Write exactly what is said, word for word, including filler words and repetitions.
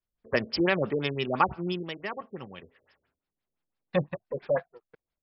Está en China, no tiene ni la más mínima idea porque no muere. Exacto.